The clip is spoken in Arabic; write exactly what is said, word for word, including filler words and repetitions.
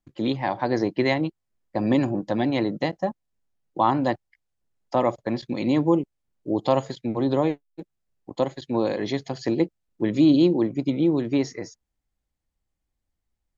ليها او حاجه زي كده يعني. كان منهم ثمانية للداتا، وعندك طرف كان اسمه enable، وطرف اسمه read write، وطرف اسمه register select، والفي اي والفي دي بي والفي اس اس.